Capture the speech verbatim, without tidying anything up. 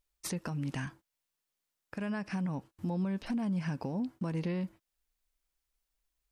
있을 겁니다. 그러나 간혹 몸을 편안히 하고 머리를